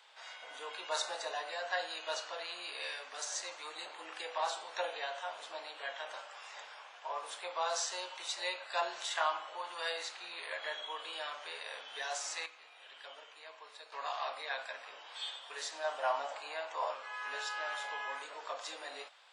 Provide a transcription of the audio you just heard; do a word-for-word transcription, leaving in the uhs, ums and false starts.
जो कि बस में चला गया था। ये बस पर ही बस से ब्यूली पुल के पास उतर गया था, उसमें नहीं बैठा था। और उसके बाद से पिछले कल शाम को जो है इसकी डेड बॉडी यहाँ पे ब्यास से रिकवर किया, पुल से थोड़ा आगे आकर के पुलिस ने बरामद किया। तो और पुलिस ने उसको बॉडी को कब्जे में ले